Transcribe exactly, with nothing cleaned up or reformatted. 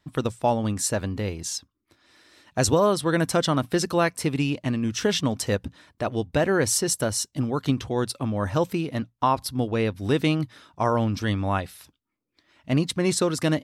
for the following seven days. As well as we're going to touch on a physical activity and a nutritional tip that will better assist us in working towards a more healthy and optimal way of living our own dream life. And each minisode is going to